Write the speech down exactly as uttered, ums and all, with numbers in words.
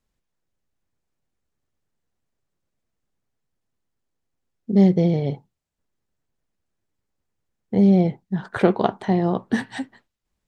네네. 네. 아 그럴 것 같아요.